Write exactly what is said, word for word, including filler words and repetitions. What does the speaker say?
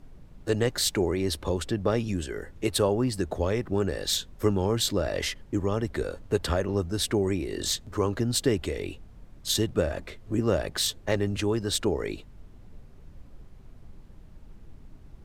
The next story is posted by user It's Always the Quiet One S from r slash erotica. The title of the story is Drunken Staycay. Sit back, relax, and enjoy the story.